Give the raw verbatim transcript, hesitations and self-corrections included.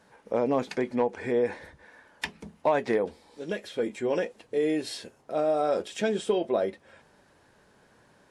A nice big knob here, ideal. The next feature on it is uh, to change the saw blade.